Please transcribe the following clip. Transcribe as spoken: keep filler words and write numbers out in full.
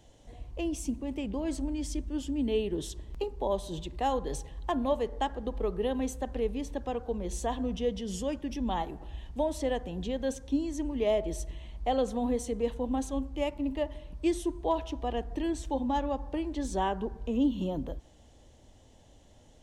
Em cinquenta e dois municípios mineiros. Em Poços de Caldas, a nova etapa do programa está prevista para começar no dia dezoito de maio. Vão ser atendidas quinze mulheres. Elas vão receber formação técnica e suporte para transformar o aprendizado em renda.